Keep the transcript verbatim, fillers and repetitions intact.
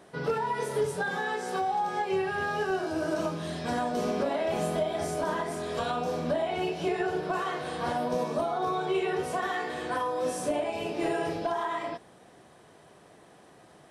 Brace this life for you. I will brace this life. I will make you cry. I will hold you tight. I will say goodbye.